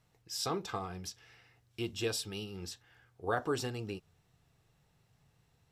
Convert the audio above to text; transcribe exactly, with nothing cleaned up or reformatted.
Sometimes it just means representing the